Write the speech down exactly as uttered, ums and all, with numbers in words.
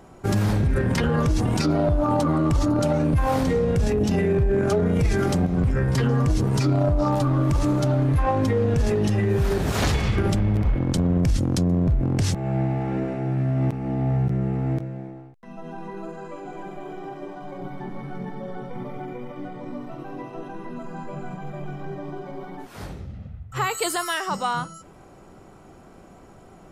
Herkese merhaba.